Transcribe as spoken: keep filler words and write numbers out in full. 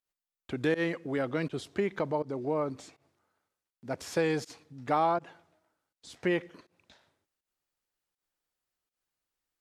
Today we are going to speak about the words that says, God speak